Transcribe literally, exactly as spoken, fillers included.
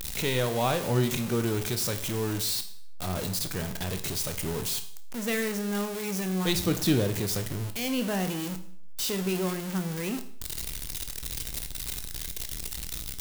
K L Y, or you can go to A Kiss Like Yours uh, Instagram, at A Kiss Like Yours. There is no reason why... Facebook too, at A Kiss Like Yours. Anybody should be going hungry.